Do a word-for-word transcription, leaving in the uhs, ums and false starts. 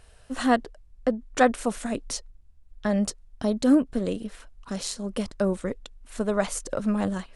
I've had a dreadful fright, and I don't believe I shall get over it for the rest of my life.